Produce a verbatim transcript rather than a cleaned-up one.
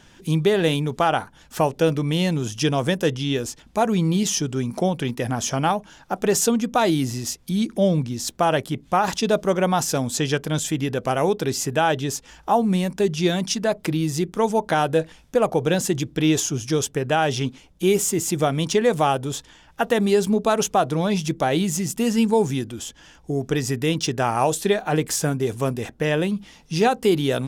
Em Belém, no Pará, faltando menos de noventa dias para o início do encontro internacional, a pressão de países e O N Gs para que parte da programação seja transferida para outras cidades aumenta diante da crise provocada pela cobrança de preços de hospedagem excessivamente elevados, até mesmo para os padrões de países desenvolvidos. O presidente da Áustria, Alexander Van der Bellen, já teria